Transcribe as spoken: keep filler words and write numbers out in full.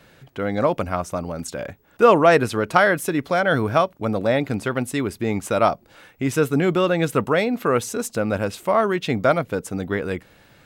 during an open house on Wednesday. Bill Wright is a retired city planner who helped when the Land Conservancy was being set up. He says the new building is the brain for a system that has far-reaching benefits in the Great Lakes.